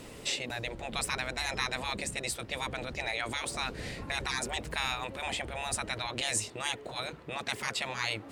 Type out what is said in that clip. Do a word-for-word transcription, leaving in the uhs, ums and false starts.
Și din punctul ăsta de vedere, într-adevăr, o chestie distructivă pentru tine. Eu vreau să transmit că, în primul și în primul rând, să te droghezi nu e cool, nu te face mai